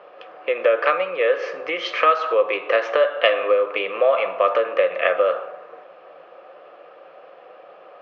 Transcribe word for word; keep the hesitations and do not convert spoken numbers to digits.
In the coming years, this trust will be tested and will be more important than ever.